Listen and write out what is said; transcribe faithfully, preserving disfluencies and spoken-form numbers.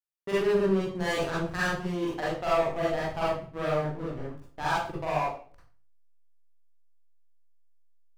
This is a new thing. I'm happy I felt like I helped grow women. Basketball